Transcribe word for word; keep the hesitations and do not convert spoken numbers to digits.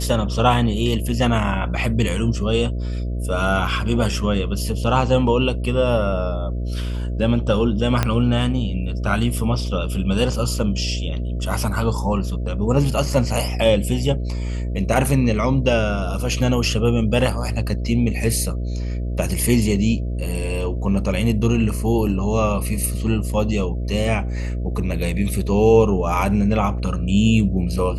بس انا بصراحه يعني ايه الفيزياء، انا بحب العلوم شويه فحبيبها شويه. بس بصراحه زي ما بقول لك كده، زي ما انت قلت، زي ما احنا قلنا يعني ان التعليم في مصر في المدارس اصلا مش يعني مش احسن حاجه خالص وبتاع. بمناسبه اصلا صحيح الفيزياء، انت عارف ان العمده قفشنا انا والشباب امبارح واحنا كاتين من الحصه بتاعت الفيزياء دي. آه وكنا طالعين الدور اللي فوق اللي هو فيه الفصول الفاضيه وبتاع، وكنا جايبين فطار وقعدنا نلعب ترنيب ومزوغ